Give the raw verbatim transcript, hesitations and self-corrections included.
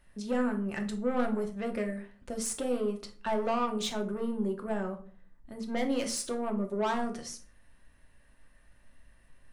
Young and warm with vigour, though scathed, I long shall greenly grow, and many a storm of wildest